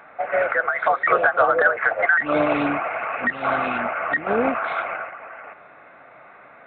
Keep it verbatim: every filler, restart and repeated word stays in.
Nine, nine, eight.